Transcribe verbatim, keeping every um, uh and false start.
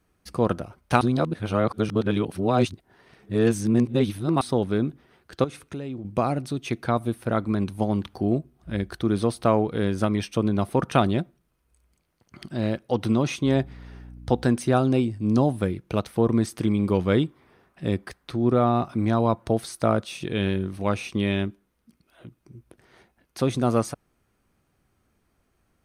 Discorda. Tam na wychrzajach też będę właśnie z mendej masowym ktoś wkleił bardzo ciekawy fragment wątku, który został zamieszczony na four chanie odnośnie potencjalnej nowej platformy streamingowej, która miała powstać właśnie coś na zasadzie